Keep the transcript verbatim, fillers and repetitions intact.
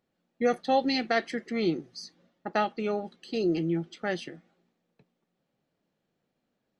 You have told me about your dreams, about the old king and your treasure.